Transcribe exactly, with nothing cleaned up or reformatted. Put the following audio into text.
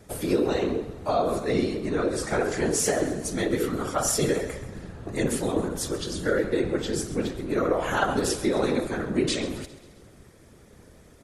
feeling of the, you know, this kind of transcendence, maybe from the Hasidic influence, which is very big, which is, which, you know, it'll have this feeling of kind of reaching